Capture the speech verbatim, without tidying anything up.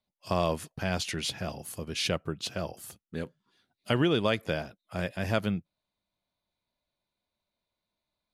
of pastor's health, of a shepherd's health. Yep. I really like that. I, I haven't